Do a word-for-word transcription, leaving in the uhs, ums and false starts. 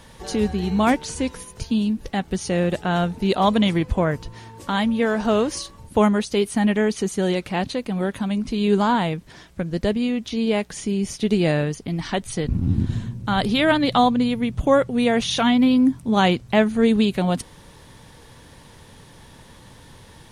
To the March sixteenth episode of the Albany Report. I'm your host, former State Senator Cecilia Tkachuk, and we're coming to you live from the W G X C studios in Hudson. Uh, here on the Albany Report, we are shining light every week on what's